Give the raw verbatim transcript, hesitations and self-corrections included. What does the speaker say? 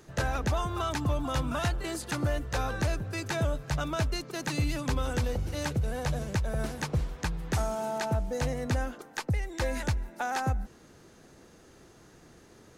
Bomb, bomb, I'm mad instrumental, baby girl. I'm addicted to you, my lady. I've been